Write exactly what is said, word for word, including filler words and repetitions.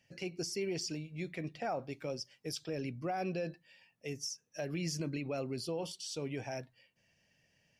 take this seriously, you can tell because it's clearly branded, it's uh, reasonably well-resourced. So you had